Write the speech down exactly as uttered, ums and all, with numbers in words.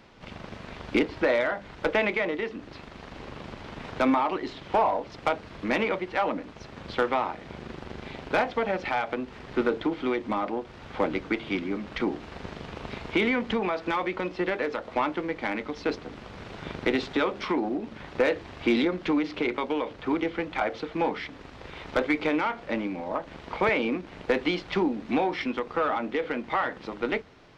It's there, but then again, it isn't. The model is false, but many of its elements survive. That's what has happened to the two-fluid model for liquid helium two. Helium two must now be considered as a quantum mechanical system. It is still true that helium two is capable of two different types of motion, but we cannot anymore claim that these two motions occur on different parts of the liquid.